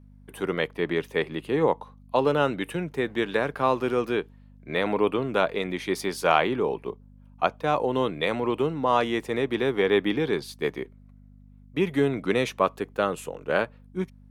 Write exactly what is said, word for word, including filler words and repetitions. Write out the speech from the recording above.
Götürmekte bir tehlike yok. Alınan bütün tedbirler kaldırıldı. Nemrud'un da endişesi zail oldu. Hatta onu Nemrud'un mahiyetine bile verebiliriz dedi. Bir gün güneş battıktan sonra üç